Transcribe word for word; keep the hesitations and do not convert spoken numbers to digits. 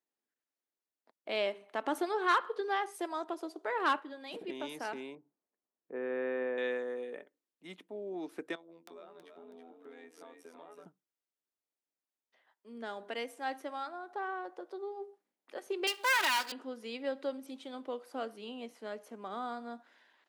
É, tá passando rápido, né? Essa semana passou super rápido, nem vi sim, passar. Sim, sim. É... E, tipo, você tem algum plano, tipo, tipo pra esse final de semana? Não, pra esse final de semana tá, tá tudo, assim, bem parado, inclusive. Eu tô me sentindo um pouco sozinha esse final de semana.